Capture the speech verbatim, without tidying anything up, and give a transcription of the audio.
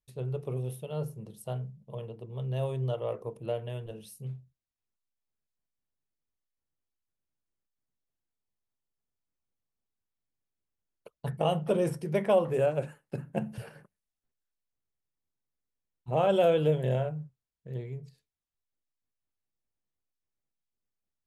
işlerinde profesyonelsindir. Sen oynadın mı? Ne oyunlar var popüler, ne önerirsin? Counter eskide kaldı ya. Hala öyle mi ya? İlginç.